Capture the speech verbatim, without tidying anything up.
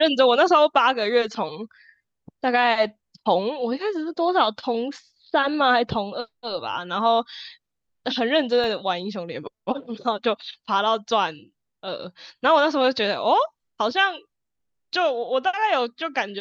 认真，我那时候八个月从大概同我一开始是多少同三吗？还同二吧？然后很认真的玩英雄联盟，然后就爬到钻二，然后我那时候就觉得哦，好像就我我大概有就感觉